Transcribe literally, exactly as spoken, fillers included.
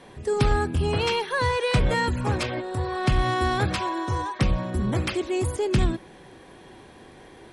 तू आंखें हर दफा नखरे से ना